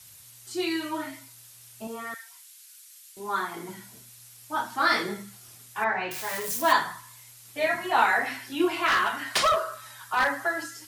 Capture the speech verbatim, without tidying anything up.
two, and one. What fun. All right, friends. Well, there we are. You have whew, our first